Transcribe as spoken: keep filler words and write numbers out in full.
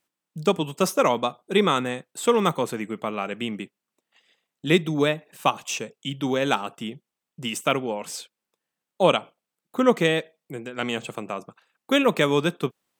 Dopo tutta sta roba, rimane solo una cosa di cui parlare, bimbi. Le due facce, i due lati di Star Wars. Ora, quello che... la minaccia fantasma. Quello che avevo detto